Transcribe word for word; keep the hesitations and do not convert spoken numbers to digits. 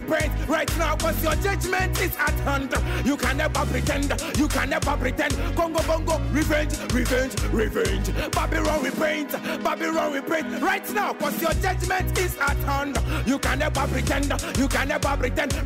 Right now, cause your judgment is at hand. You can never pretend, you can never pretend. Congo Bongo, revenge, revenge, revenge. Babylon repaint, Babylon repaint. Right now, cause your judgment is at hand. You can never pretend, you can never pretend.